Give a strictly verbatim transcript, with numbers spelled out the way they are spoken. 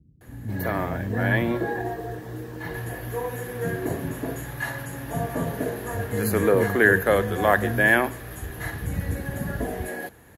Time, man. Just a little clear coat to lock it down.